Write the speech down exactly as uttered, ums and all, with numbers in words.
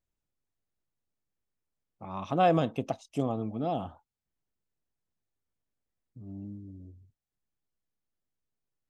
아, 하나에만 이렇게 딱 집중하는구나. 음,